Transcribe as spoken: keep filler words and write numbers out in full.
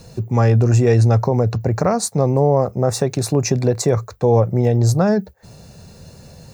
мои друзья и знакомые, это прекрасно, но на всякий случай для тех, кто меня не знает,